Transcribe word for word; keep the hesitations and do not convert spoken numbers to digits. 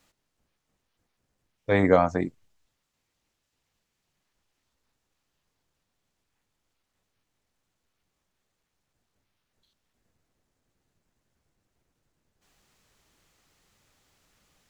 सही कहा, सही।